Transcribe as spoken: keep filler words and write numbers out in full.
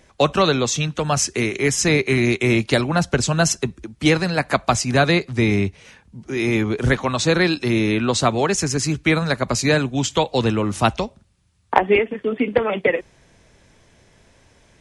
Otro de los síntomas eh, es eh, eh, que algunas personas eh, pierden la capacidad de, de eh, reconocer el, eh, los sabores, es decir, pierden la capacidad del gusto o del olfato. Así es, es un síntoma interesante.